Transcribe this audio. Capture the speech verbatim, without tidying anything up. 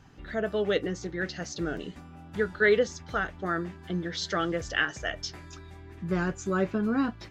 credible witness of your testimony, your greatest platform and your strongest asset. That's Life Unwrapped.